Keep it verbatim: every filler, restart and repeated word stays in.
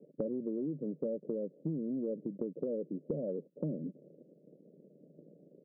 but he believes himself to have seen what he declared he saw with tongues.